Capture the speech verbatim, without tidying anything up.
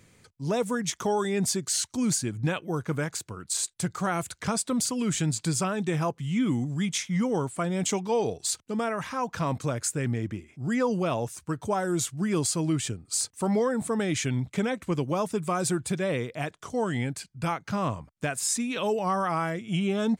Leverage Corient's exclusive network of experts to craft custom solutions designed to help you reach your financial goals, no matter how complex they may be. Real wealth requires real solutions. For more information, connect with a wealth advisor today at corient dot com. That's C O R I E N